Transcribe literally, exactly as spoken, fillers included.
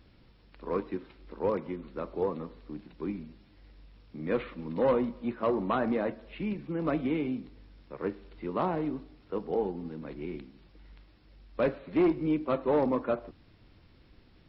Против строгих законов судьбы, меж мной и холмами отчизны моей расстилаются волны моей. Последний потомок от